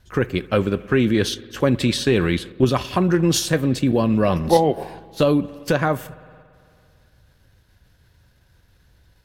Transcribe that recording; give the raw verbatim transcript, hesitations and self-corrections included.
cricket over the previous twenty series was one hundred seventy-one runs. Whoa. So to have